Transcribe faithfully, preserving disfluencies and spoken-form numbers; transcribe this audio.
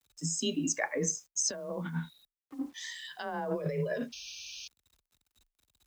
to see these guys. So uh, where they live.